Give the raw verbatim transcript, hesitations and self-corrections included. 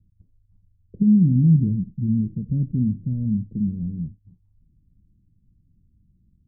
kumi na moja jumlisha tatu ni sawa na kumi na nne.